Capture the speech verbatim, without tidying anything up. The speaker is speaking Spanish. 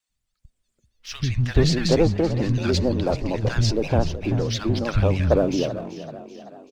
Sus intereses en las motocicletas y los australianos.